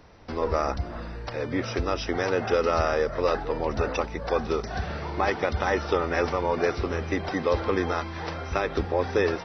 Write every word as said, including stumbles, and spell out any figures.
Mnoga bivših naših menadžera je podato možda čak i kod Majka Tysona, ne znamo gde su ne tipci dospeli na sajtu postoje